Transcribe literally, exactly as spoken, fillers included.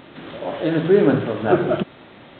in agreement on that.